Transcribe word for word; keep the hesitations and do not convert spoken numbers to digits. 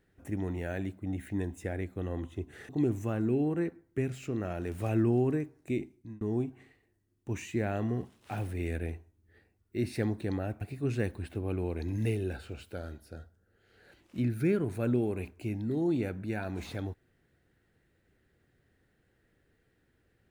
patrimoniali, quindi finanziari, economici, come valore personale, valore che noi possiamo avere e siamo chiamati. Ma che cos'è questo valore nella sostanza? Il vero valore che noi abbiamo e siamo